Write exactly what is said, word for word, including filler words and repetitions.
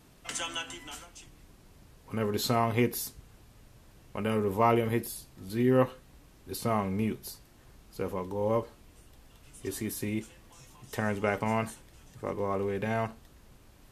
Whenever the song hits, whenever the volume hits zero, the song mutes. So if I go up, you see, see, it turns back on. If I go all the way down,